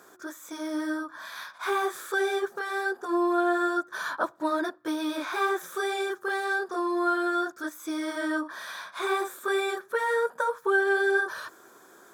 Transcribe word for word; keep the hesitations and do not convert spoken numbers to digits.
with you. Halfway around the world, I wanna be halfway around the world with you. Halfway around the world.